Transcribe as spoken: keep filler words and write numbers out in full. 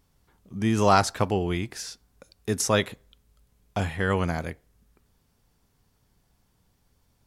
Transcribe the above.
these last couple of weeks, it's like a heroin addict